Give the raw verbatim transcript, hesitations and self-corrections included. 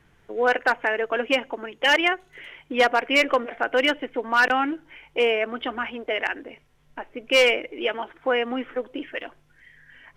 huertas agroecológicas comunitarias, y a partir del conversatorio se sumaron eh, muchos más integrantes. Así que, digamos, fue muy fructífero.